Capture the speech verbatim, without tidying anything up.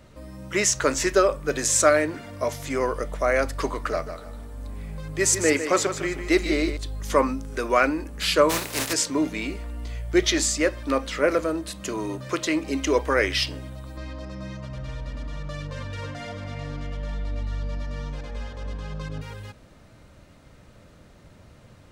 Please consider the design of your acquired cooker clock. This may possibly deviate from the one shown in this movie, which is yet not relevant to putting into operation.